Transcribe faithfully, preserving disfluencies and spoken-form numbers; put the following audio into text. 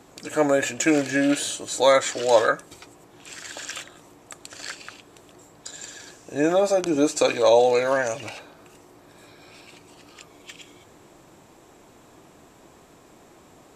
the combination tuna juice slash water. And you notice I do this till I get all the way around.